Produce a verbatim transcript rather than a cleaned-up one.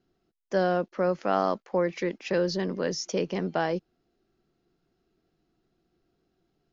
The profile portrait chosen was taken by